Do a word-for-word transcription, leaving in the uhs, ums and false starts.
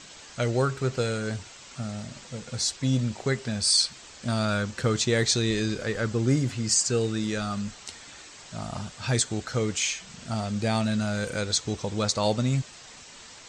I worked with a uh, a speed and quickness uh, coach. He actually is, I, I believe he's still the um, uh, high school coach um, down in a, at a school called West Albany.